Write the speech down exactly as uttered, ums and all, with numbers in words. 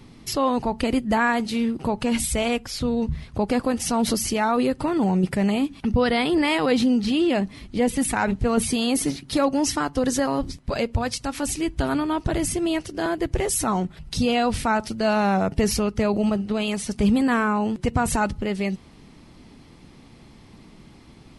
Só qualquer idade, qualquer sexo, qualquer condição social e econômica, né? Porém, né, hoje em dia, já se sabe pela ciência que alguns fatores ela pode estar facilitando no aparecimento da depressão, que é o fato da pessoa ter alguma doença terminal, ter passado por evento